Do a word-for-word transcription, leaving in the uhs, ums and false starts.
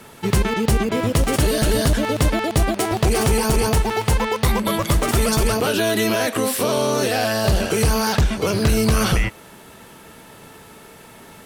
J'ai du microphone, yeah.